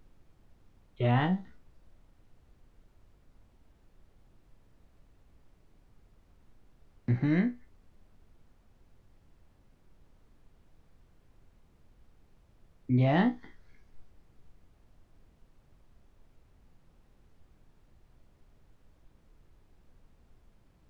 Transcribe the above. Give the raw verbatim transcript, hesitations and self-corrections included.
¿Ya? Ujú. ¿Ya?